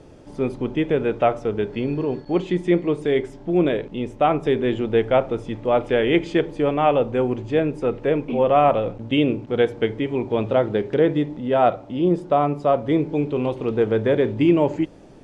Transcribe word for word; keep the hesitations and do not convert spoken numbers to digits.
sunt scutite de taxă de timbru, pur și simplu se expune instanței de judecată situația excepțională de urgență temporară din respectivul contract de credit, iar instanța, din punctul nostru de vedere, din oficiu,